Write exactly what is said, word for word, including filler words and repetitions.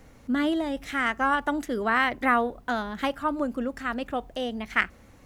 ไม่เลยค่ะก็ต้องถือว่าเราเอ่อให้ข้อมูลคุณลูกค้าไม่ครบเองน่ะค่ะ